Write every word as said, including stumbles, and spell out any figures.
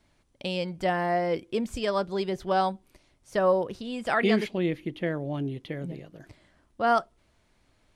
and uh, M C L, I believe, as well. So he's already Usually on the... if you tear one, you tear the other. Well,